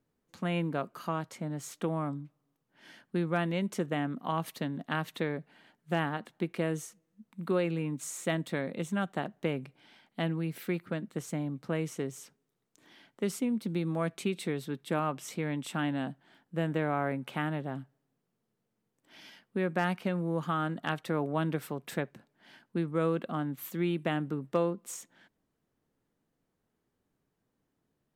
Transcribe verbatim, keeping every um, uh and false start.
plane got caught in a storm. We run into them often after that because Guilin Center is not that big, and we frequent the same places. There seem to be more teachers with jobs here in China than there are in Canada. We are back in Wuhan after a wonderful trip. We rode on three bamboo boats,